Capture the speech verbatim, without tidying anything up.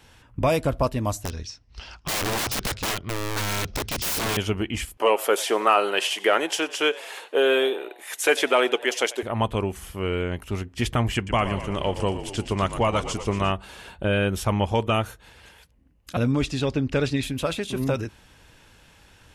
Bajek Karpaty Master Race. A macie takie, takie istnienie, żeby iść w profesjonalne ściganie, czy, czy yy, chcecie dalej dopieszczać tych amatorów, yy, którzy gdzieś tam się bawią w ten off-road, czy to na kładach, czy to na yy, samochodach? Ale myślisz o tym teraźniejszym czasie, czy wtedy?